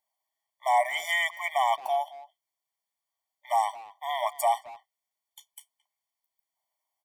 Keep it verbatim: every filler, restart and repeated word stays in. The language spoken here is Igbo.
narị ihe ekwe na-akụ na mmụta.